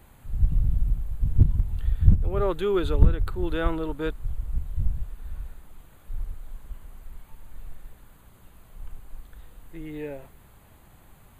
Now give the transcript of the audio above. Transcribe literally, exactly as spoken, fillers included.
And what I'll do is I'll let it cool down a little bit. The uh,